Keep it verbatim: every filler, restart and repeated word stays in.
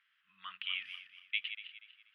Monkeys.